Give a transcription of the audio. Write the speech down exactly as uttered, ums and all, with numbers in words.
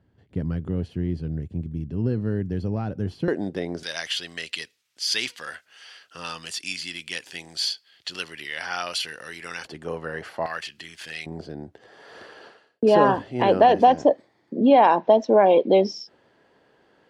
get my groceries, and they can be delivered. There's a lot of, there's certain things that actually make it safer. Um, it's easy to get things delivered to your house, or, or you don't have to go very far to do things. And yeah, so, you know, I, that, that's, that. a, yeah, that's right. There's,